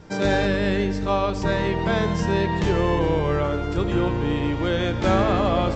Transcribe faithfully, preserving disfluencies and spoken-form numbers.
Stay safe and secure until you'll be with us.